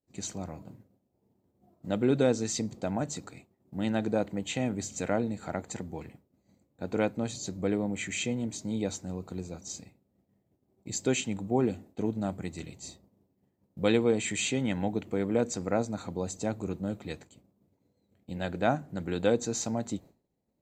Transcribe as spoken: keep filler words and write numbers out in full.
кислородом. Наблюдая за симптоматикой, мы иногда отмечаем висцеральный характер боли, который относится к болевым ощущениям с неясной локализацией. Источник боли трудно определить. Болевые ощущения могут появляться в разных областях грудной клетки. Иногда наблюдаются соматические.